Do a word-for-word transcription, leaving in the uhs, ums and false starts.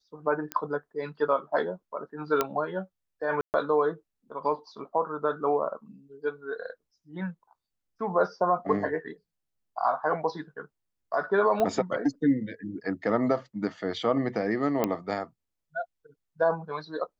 الصبح بدري تاخد لك تين كده ولا حاجة، ولا تنزل المية تعمل بقى اللي هو إيه الغطس الحر ده اللي هو من غير أكسجين، شوف بقى السمك مم. والحاجات إيه على حاجات بسيطة كده. بعد كده بقى بس ممكن أنا بقى إيه بحس إن ال- الكلام ده في ده في شرم تقريبا ولا في دهب؟ ده متميز بيه أكتر.